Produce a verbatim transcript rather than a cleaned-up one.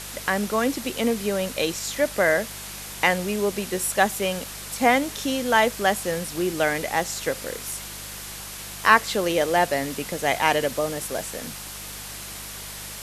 I'm going to be interviewing a stripper, and we will be discussing ten key life lessons we learned as strippers. Actually eleven, because I added a bonus lesson.